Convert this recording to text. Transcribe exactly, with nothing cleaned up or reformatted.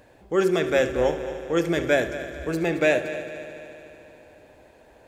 Where's my bed, bro? Where's my bed? Where's my bed?